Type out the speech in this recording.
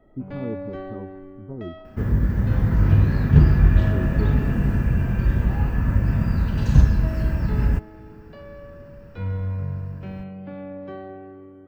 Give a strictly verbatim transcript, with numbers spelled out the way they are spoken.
She carried herself very still.